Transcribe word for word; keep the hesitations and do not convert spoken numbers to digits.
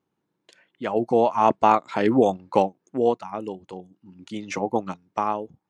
有個亞伯喺旺角窩打老道唔見左個銀包